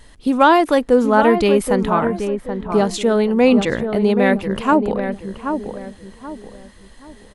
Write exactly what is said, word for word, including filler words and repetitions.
He rides like those latter-day centaurs, the Australian Ranger and the American cowboy.